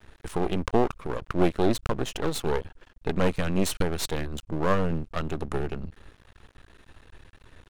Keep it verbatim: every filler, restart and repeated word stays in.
if we import corrupt weeklies published elsewhere that make our newspaper stands groan under the burden.